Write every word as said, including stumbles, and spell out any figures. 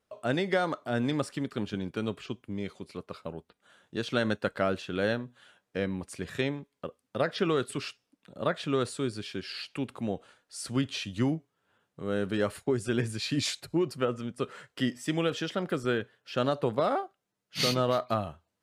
אני גם, אני מסכים איתכם שנינטנדו פשוט מחוץ לתחרות. יש להם את הקהל שלהם, הם מצליחים, רק שלא יצאו, רק שלא יעשו איזה שטות כמו סוויץ' יו, ויהפכו את זה לאיזושהי שטות, ואז הם יצאו, כי שימו לב שיש להם כזה שנה טובה, שנה רעה.